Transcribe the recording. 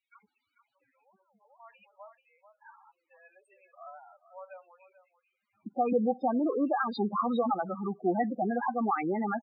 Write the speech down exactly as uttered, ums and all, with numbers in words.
طيب وبتعملوا ايه بقى عشان تحافظوا على ظهركم؟ هل بتعملوا حاجه معينه مثلا